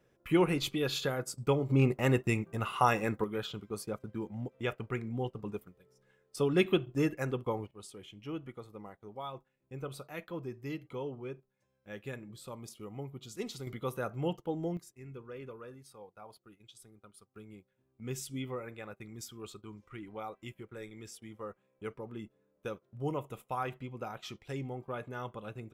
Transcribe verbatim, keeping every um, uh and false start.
pure H P S shards don't mean anything in high-end progression because you have to do you have to bring multiple different things. So Liquid did end up going with Restoration Druid because of the Mark of the Wild. In terms of Echo, they did go with, again, we saw Mystery Monk, which is interesting because they had multiple monks in the raid already, so that was pretty interesting in terms of bringing Mistweaver. And again, I think Mistweavers are doing pretty well. If you're playing a Mistweaver, you're probably the one of the five people that actually play Monk right now, but I think